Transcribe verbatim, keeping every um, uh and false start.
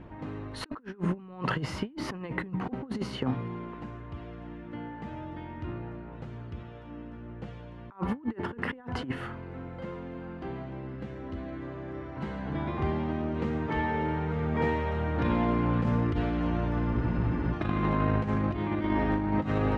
Ce que je vous montre ici, ce n'est qu'une proposition. À vous d'être créatif.